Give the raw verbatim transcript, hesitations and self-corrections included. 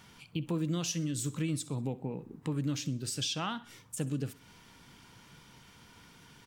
І по відношенню з українського боку, по відношенню до США, це буде